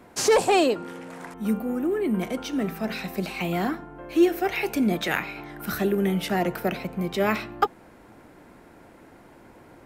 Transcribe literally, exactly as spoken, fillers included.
شحيم. يقولون إن أجمل فرحة في الحياة هي فرحة النجاح، فخلونا نشارك فرحة نجاح